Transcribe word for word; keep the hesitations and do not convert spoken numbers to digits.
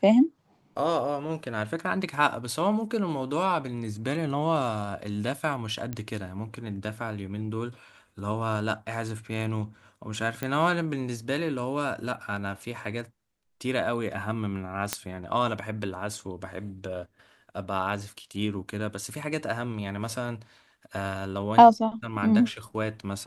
فاهم؟ اه اه ممكن، على فكرة عندك حق، بس هو ممكن الموضوع بالنسبة لي ان هو الدافع مش قد كده يعني. ممكن الدافع اليومين دول اللي هو لا اعزف بيانو ومش عارف ايه. هو أنا بالنسبة لي اللي هو لا، انا في حاجات كتيرة قوي اهم من العزف يعني. اه انا بحب العزف وبحب ابقى عازف كتير وكده، بس في حاجات اهم يعني. مثلا آه لو اه انت صح. ما امم عندكش اخوات مثلا